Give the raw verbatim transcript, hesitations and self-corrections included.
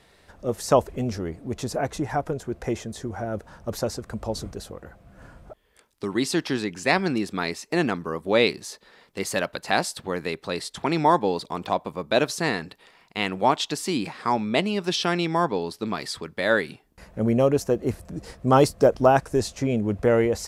of self-injury, which is actually happens with patients who have obsessive compulsive disorder. The researchers examined these mice in a number of ways. They set up a test where they placed twenty marbles on top of a bed of sand and watched to see how many of the shiny marbles the mice would bury. And we noticed that if mice that lack this gene would bury a